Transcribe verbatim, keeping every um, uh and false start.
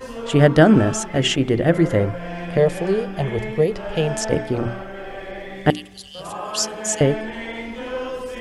She had done this, as she did everything, carefully and with great painstaking, and it was all for her son's sake.